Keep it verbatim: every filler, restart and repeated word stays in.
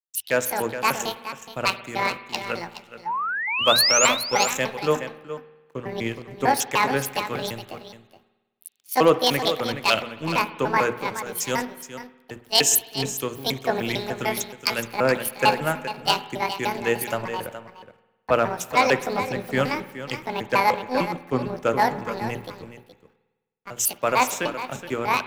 Che ascolta partire basterà, por ejemplo, con unir dos cables de corriente. Solo tiene que conectar una toma de transmisión de tres punto cinco milímetros a la entrada externa de activación de esta manera, para mostrarle cómo funciona y conectado un conmutador magnético. Al separarse, acciona